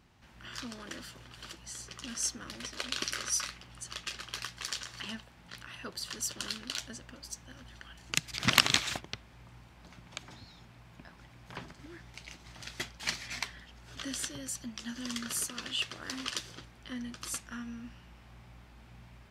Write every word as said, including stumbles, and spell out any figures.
It's a wonderful piece. The smells and it's, it's, I have high hopes for this one as opposed to the other one. Okay, more. This is another massage bar, and it's um